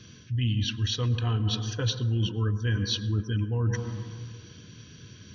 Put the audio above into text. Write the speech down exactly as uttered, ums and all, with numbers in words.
These were sometimes festivals or events within larger